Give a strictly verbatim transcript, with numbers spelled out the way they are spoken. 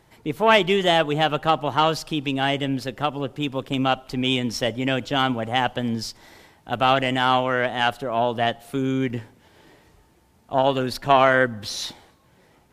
Before I do that, we have a couple housekeeping items. A couple of people came up to me and said, you know, John, what happens about an hour after all that food, all those carbs,